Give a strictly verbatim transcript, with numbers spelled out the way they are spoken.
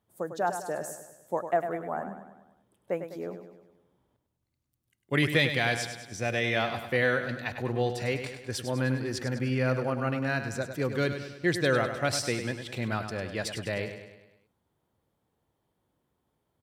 for justice for everyone. Thank you. What do you think, guys? Is that a, uh, a fair and equitable take? This woman is going to be uh, the one running that? Does that feel good? Here's their uh, press statement, which came out uh, yesterday.